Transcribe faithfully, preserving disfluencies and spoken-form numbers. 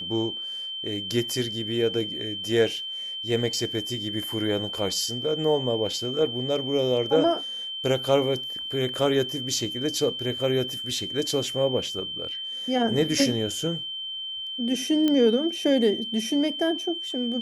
Bu e, Getir gibi ya da e, diğer Yemek Sepeti gibi furyanın karşısında ne olmaya başladılar? Bunlar buralarda Ama prekaryatif, prekaryatif bir şekilde prekaryatif bir şekilde çalışmaya başladılar. yani Ne pek düşünüyorsun? düşünmüyorum. Şöyle düşünmekten çok şimdi bu